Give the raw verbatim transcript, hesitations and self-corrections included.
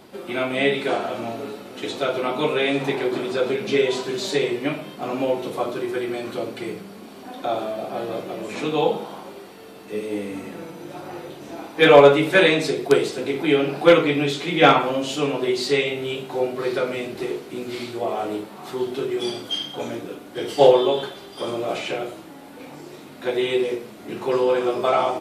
In America c'è stata una corrente che ha utilizzato il gesto, il segno, hanno molto fatto riferimento anche a, a, allo Shodo, e, però la differenza è questa, che qui quello che noi scriviamo non sono dei segni completamente individuali, frutto di un, come per Pollock, quando lascia cadere il colore dal baratto,